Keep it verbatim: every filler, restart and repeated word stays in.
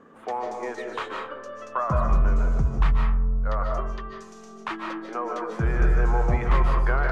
Form against this shit. Proud of niggas. Yeah. You know what this is, M O B Hustle Gang.